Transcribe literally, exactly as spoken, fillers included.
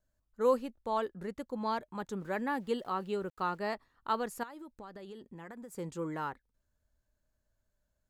ரோஹித் பால், ரிதுகுமார் மற்றும் ரன்னா கில் ஆகியோருக்காக அவர் சாய்வுப் பாதையில் நடந்து சென்றுள்ளார்.